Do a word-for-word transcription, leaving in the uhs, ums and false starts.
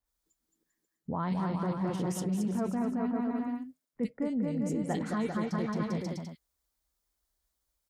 Why have I published a streaming program? The good news is that Hypertype